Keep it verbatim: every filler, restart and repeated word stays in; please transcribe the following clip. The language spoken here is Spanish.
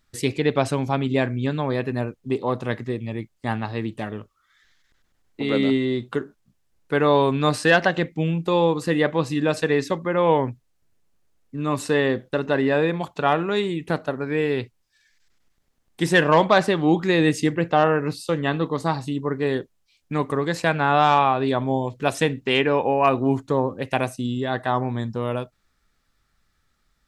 Si es que le pasa a un familiar mío, no voy a tener de otra que tener ganas de evitarlo. Comprendo. Y, cr- pero no sé hasta qué punto sería posible hacer eso, pero no sé, trataría de demostrarlo y tratar de que se rompa ese bucle de siempre estar soñando cosas así, porque no creo que sea nada, digamos, placentero o a gusto estar así a cada momento, ¿verdad?